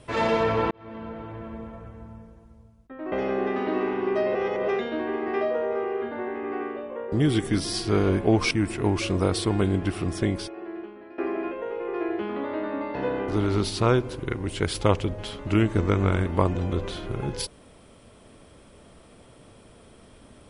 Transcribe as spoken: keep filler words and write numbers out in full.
Music is a uh, huge ocean. There are so many different things. There is a side uh, which I started doing and then I abandoned it. It's